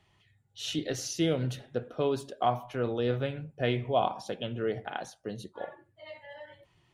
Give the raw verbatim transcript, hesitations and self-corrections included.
She assumed the post after leaving Peihua Secondary as principal.